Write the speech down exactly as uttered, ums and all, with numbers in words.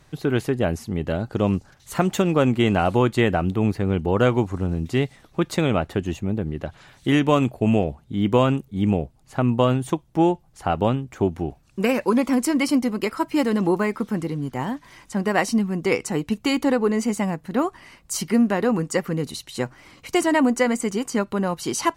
순수를 쓰지 않습니다. 그럼 삼촌 관계인 아버지의 남동생을 뭐라고 부르는지 호칭을 맞춰주시면 됩니다. 일 번 고모, 이 번 이모, 삼 번 숙부, 사 번 조부. 네, 오늘 당첨되신 두 분께 커피와 도넛 모바일 쿠폰 드립니다. 정답 아시는 분들 저희 빅데이터로 보는 세상 앞으로 지금 바로 문자 보내주십시오. 휴대전화 문자 메시지 지역번호 없이 샵